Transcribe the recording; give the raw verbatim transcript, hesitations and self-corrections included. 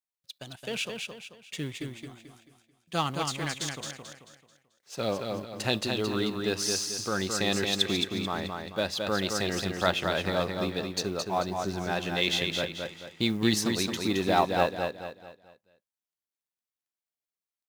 It's beneficial to human life. Don, what's your next story? So, so I'm tempted to read this, this Bernie Sanders, Sanders tweet, tweet my, my best Bernie Sanders impression, but I think I'll leave it to the audience's imagination. But he recently tweeted out that